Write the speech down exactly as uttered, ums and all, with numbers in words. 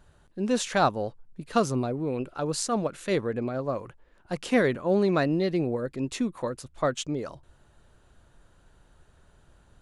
In this travel, because of my wound, I was somewhat favored in my load. I carried only my knitting work and two quarts of parched meal.